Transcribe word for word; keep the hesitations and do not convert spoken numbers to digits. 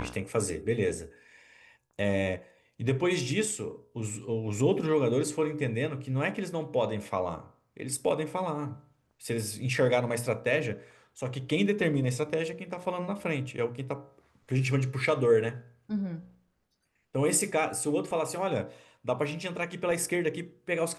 a gente tem que fazer, beleza. É, e depois disso, os, os outros jogadores foram entendendo que não é que eles não podem falar, eles podem falar. Se eles enxergaram uma estratégia, só que quem determina a estratégia é quem tá falando na frente, é o que tá, que a gente chama de puxador, né? Uhum. Então esse cara, se o outro falar assim, olha, dá pra gente entrar aqui pela esquerda aqui, pegar os